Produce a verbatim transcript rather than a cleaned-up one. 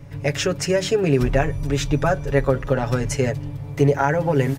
একশো ছিয়াশি মিলিমিটার বৃষ্টিপাত রেকর্ড করা হয়েছে। তিনি আরও বলেন,